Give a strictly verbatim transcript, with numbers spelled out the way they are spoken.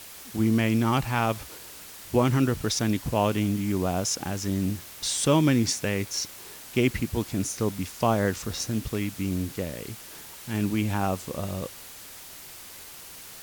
We may not have one hundred percent equality in the U S, as in so many states, gay people can still be fired for simply being gay. And we have uh,